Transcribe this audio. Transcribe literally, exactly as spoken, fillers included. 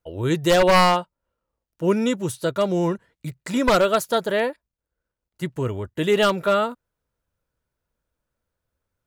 आवय देवा! पोरणीं पुस्तकां म्हूण इतलीं म्हारग आसतात रे? तीं परवडटलीं रे आमकां?